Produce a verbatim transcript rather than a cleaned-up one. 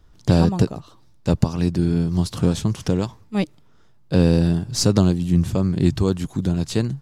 T'as, t'as, t'as parlé de menstruation tout à l'heure. Oui. Euh, ça dans la vie d'une femme et toi du coup dans la tienne,